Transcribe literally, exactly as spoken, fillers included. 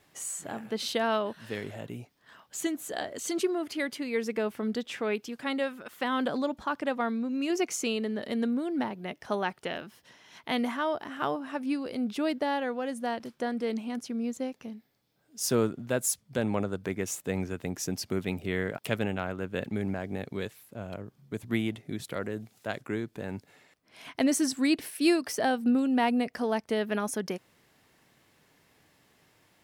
yeah. of the show. Very heady. Since uh, since you moved here two years ago from Detroit, you kind of found a little pocket of our music scene in the in the Moon Magnet Collective. And how how have you enjoyed that, or what has that done to enhance your music? And so that's been one of the biggest things, I think, since moving here. Kevin and I live at Moon Magnet with uh, with Reed, who started that group, and and this is Reed Fuchs of Moon Magnet Collective, and also Dick.